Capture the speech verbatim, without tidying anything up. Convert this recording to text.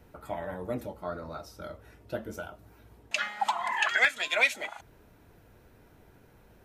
a car, a rental car no less, so check this out. Get away from me, get away from me!